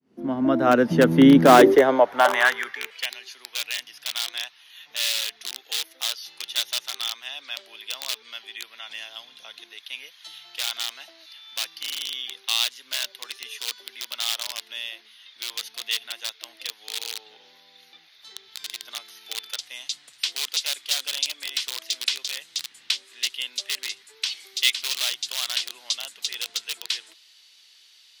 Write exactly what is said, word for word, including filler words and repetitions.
मोहम्मद हारिस शफीक। आज से हम अपना नया यूट्यूब चैनल शुरू कर रहे हैं जिसका नाम है टू ऑफ अस, कुछ ऐसा सा नाम है, मैं भूल गया हूँ। अब मैं वीडियो बनाने आया हूँ, जाके देखेंगे क्या नाम है। बाकी आज मैं थोड़ी सी शॉर्ट वीडियो बना रहा हूँ, अपने व्यूवर्स को देखना चाहता हूँ कि वो कितना सपोर्ट करते हैं। सपोर्ट तो खैर क्या करेंगे मेरी शॉर्ट सी वीडियो पे, लेकिन फिर भी एक दो लाइक तो आना शुरू होना है, तो फिर बंदे को फिर